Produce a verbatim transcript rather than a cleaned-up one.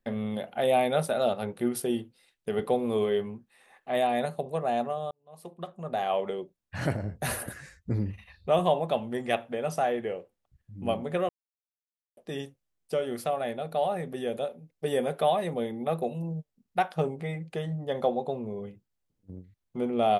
thằng a i nó sẽ là thằng quy xê. Thì về con người, a i nó không có ra nó nó xúc đất nó đào được, Ừ. nó không có cầm viên gạch để nó xây được. Mà Ừ. mấy cái đó thì cho dù sau này nó có thì bây giờ nó bây giờ nó có nhưng mà nó cũng đắt hơn cái cái nhân công của con người. Ừ. Nên là